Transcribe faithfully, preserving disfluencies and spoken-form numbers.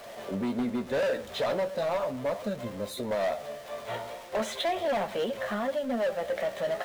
විනිවිද ජනතා මත විමසුම. ඔස්ට්‍රේලියාවේ කාලීනව වැදගත් වන